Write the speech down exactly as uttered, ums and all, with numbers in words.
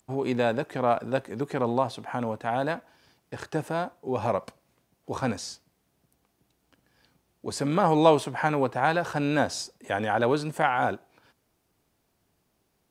هو إذا ذكر ذكر الله سبحانه وتعالى اختفى وهرب وخنس، وسماه الله سبحانه وتعالى خناس، يعني على وزن فعال.